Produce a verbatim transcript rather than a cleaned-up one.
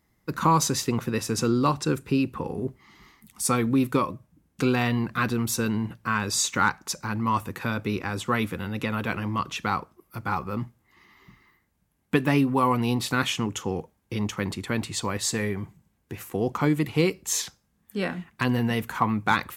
the cast listing for this, there's a lot of people. So we've got Glenn Adamson as Strat and Martha Kirby as Raven. And again, I don't know much about, about them. But they were on the international tour in twenty twenty, so I assume before COVID hit. Yeah. And then they've come back